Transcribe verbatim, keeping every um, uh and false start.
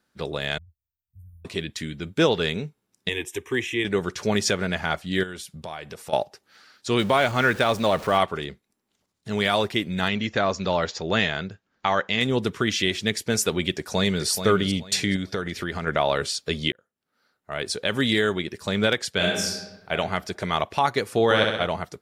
the land allocated to the building, and it's depreciated over twenty-seven and a half years by default. So we buy a one hundred thousand dollars property and we allocate ninety thousand dollars to land. Our annual depreciation expense that we get to claim is thirty-two hundred dollars, thirty-three hundred dollars a year. All right. So every year we get to claim that expense. I don't have to come out of pocket for it. I don't have to